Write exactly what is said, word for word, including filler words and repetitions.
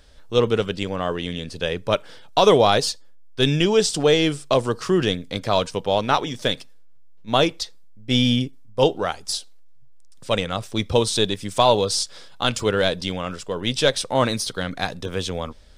A little bit of a D one R reunion today. But otherwise, the newest wave of recruiting in college football, not what you think, might be boat rides. Funny enough, we posted, if you follow us on Twitter at D one underscore rejects or on Instagram at Division One.